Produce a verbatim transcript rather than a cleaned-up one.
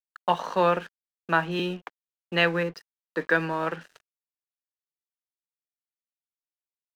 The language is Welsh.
ochr mae hi, newid dy gymorth.